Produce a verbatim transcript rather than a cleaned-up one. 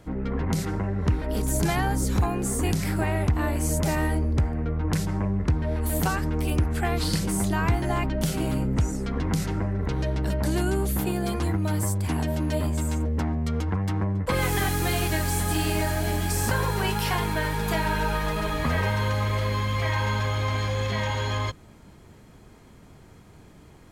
It smells homesick where I stand. Fucking precious lilac kiss. A glue feeling you must have missed. We're not made of steel, so we can melt down.